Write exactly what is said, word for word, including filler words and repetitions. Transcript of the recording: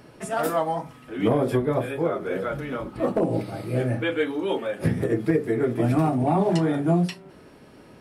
Salut maman. No, chocado fuerte. ¿Cómo? Pepe Cucú, me. Pepe, no el Bueno, vamos, vamos, bueno.